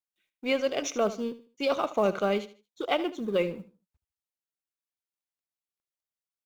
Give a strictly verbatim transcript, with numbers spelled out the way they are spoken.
Wir sind entschlossen, sie auch erfolgreich zu Ende zu bringen.